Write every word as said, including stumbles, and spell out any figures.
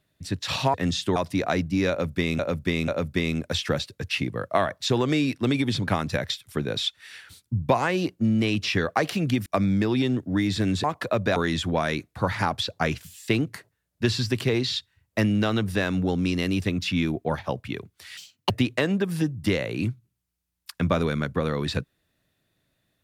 to talk and store out the idea of being of being of being a stressed achiever. All right, so let me let me give you some context for this. By nature, I can give a million reasons, talk about why perhaps I think this is the case, and none of them will mean anything to you or help you. At the end of the day, and by the way, my brother always had